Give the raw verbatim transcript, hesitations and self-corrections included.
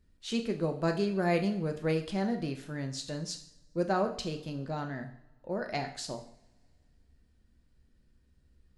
She could go buggy riding with Ray Kennedy, for instance, without taking Gunner or Axel.